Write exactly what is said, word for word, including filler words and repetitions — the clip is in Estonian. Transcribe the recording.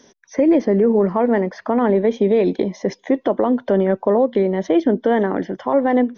Sellisel juhul halveneks kanali vesi veelgi, sest fütoplanktoni ökoloogiline seisund tõenäoliselt halveneb